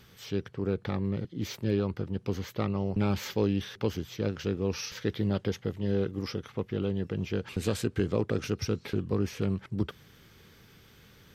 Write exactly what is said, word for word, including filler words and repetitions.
które tam istnieją, pewnie pozostaną na swoich pozycjach. Grzegorz Schetyna też pewnie gruszek w popiele nie będzie zasypywał, także przed Borysem Budką